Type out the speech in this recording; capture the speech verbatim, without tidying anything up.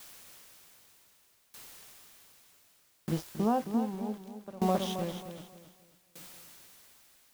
Бесплатный мультик про машинки.